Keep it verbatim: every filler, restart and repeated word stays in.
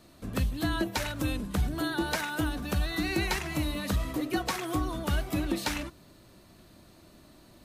ببلا ثمن ما ادري ليش قبل هو كل شي